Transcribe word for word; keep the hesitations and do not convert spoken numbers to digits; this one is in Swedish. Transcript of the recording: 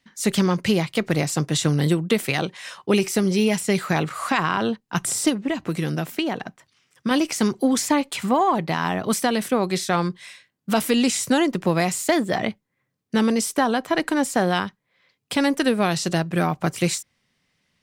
så kan man peka på det som personen gjorde fel och liksom ge sig själv skäl att sura på grund av felet. Man liksom osar kvar där och ställer frågor som: varför lyssnar du inte på vad jag säger? När man istället hade kunnat säga: kan inte du vara så där bra på att lyssna?